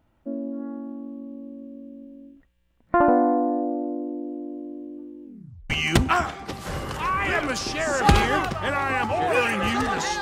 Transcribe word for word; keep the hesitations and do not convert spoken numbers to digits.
You? I am a sheriff here, and I am ordering you to